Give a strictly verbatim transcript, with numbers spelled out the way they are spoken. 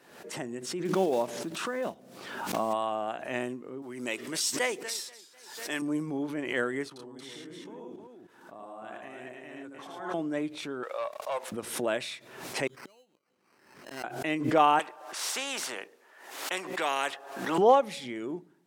tendency to go off the trail, uh, and we make mistakes, and we move in areas where we shouldn't move. Uh, and, and the carnal nature uh, of the flesh takes over. Uh, and God sees it, and God loves you,